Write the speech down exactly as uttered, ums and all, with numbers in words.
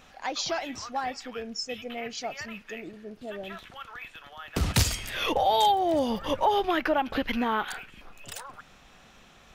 I shot him twice with incinerary shots and didn't even kill him. Oh! Oh my god, I'm clipping that.